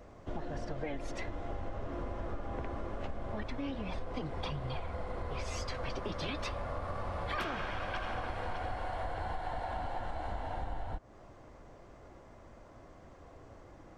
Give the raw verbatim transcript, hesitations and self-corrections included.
Mach, was du willst. What were you thinking, you stupid idiot?